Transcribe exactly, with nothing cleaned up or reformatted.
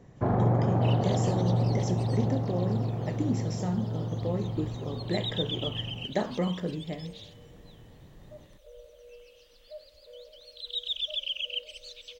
Okay, there's a there's a little boy. I think it's her son. Uh, a boy with a black curly, uh, dark brown curly hair.